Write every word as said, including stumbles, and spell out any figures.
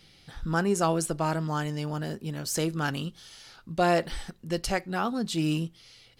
money's always the bottom line and they want to, you know, save money. But the technology